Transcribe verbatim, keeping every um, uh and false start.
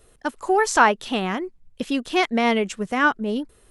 Of course I can, if you can't manage without me.